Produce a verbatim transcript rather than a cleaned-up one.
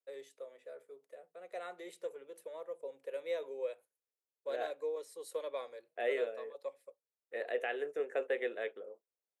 قشطه ومش عارف ايه وبتاع. فانا كان عندي قشطه في البيت في مره، فقمت راميها جواه وانا لا. جوه الصوص وانا بعمل، طلعت ايوه طعمها ايوه، تحفه. اتعلمت من خالتك الاكل اهو.